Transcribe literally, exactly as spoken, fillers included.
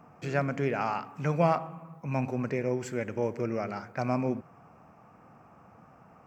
ကြမတွေ့တာလုံးဝအမောင်ကိုမတည်တော့ဘူးဆိုတဲ့တဘောကိုပြောလို့ရလားဒါမှမဟုတ်